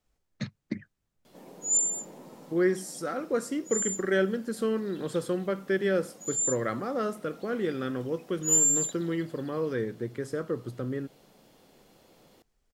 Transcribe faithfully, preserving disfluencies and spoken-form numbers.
Pues algo así, porque pues, realmente son, o sea, son bacterias pues programadas tal cual y el nanobot pues no, no estoy muy informado de, de qué sea, pero pues también